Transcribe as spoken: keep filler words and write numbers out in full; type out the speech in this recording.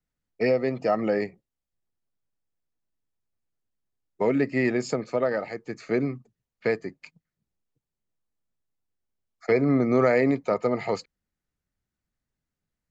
ايه يا بنتي عاملة ايه؟ بقول لك ايه، لسه متفرج على حتة فيلم فاتك. فيلم نور عيني بتاع تامر حسني.